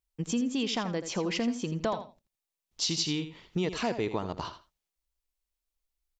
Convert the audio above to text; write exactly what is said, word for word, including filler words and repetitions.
经济上的求生行动。七七，你也太悲观了吧。